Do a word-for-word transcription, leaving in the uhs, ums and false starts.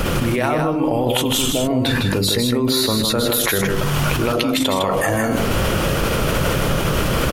The album also spawned the singles "Sunset Strip", "Lucky Star" and